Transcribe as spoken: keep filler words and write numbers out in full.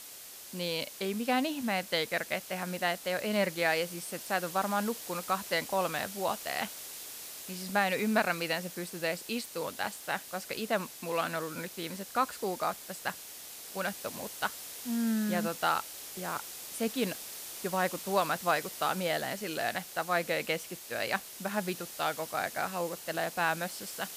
Niin ei mikään ihme, ettei kerkeä tehdä mitään, ettei ole energiaa. Ja siis, että sä et ole varmaan nukkunut kahteen kolmeen vuoteen. Niin siis mä en ymmärrä, miten se pystyt edes istuun tässä. Koska itse mulla on ollut nyt viimeiset kaksi kuukautta tästä unettomuutta. Mm. Ja, tota, ja sekin jo vaikuttaa, huomaa, että vaikuttaa mieleen silleen, että vaikea keskittyä. Ja vähän vituttaa koko ajan, haukottelee päämössössä.